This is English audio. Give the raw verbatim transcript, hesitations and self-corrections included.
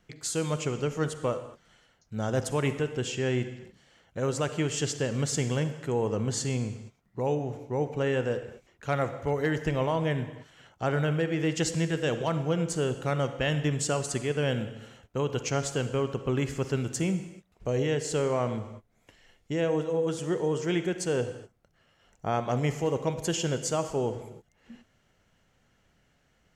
make so much of a difference, but no, nah, that's what he did this year. He, it was like he was just that missing link or the missing role role player that kind of brought everything along. And I don't know, maybe they just needed that one win to kind of band themselves together and build the trust and build the belief within the team. But yeah, so um, yeah, it was it was, re- it was really good to. Um, I mean, for the competition itself, or